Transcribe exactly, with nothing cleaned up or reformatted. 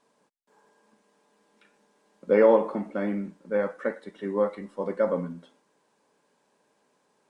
They all complain they are practically working for the government.